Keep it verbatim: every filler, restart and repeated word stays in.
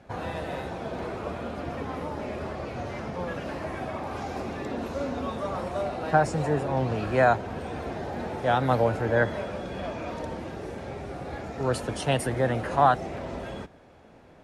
Passengers only, yeah. Yeah, I'm not going through there. Where's the chance of getting caught?